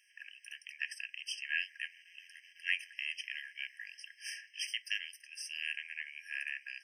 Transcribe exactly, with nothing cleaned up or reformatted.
and open up index.html and we'll look up a blank page in our web browser. Just keep that off to the side. I'm going to go ahead and uh,